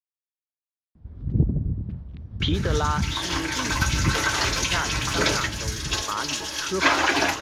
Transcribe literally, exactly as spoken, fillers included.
皮德拉是印度亚利桑那州马里科巴县